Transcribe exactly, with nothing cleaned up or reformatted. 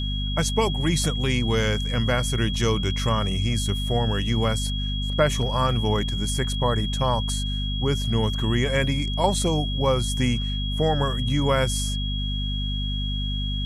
I spoke recently with Ambassador Joe Detrani. He's the former U S Special Envoy to the six-party talks with North Korea, and he also was the former U S